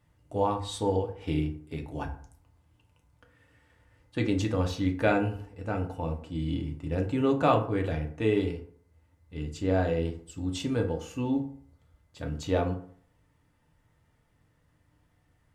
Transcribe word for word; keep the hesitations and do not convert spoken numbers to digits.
我所下的愿。最近这段时间，会当看见伫咱长老教会内底，诶，遮个资深的牧师，渐渐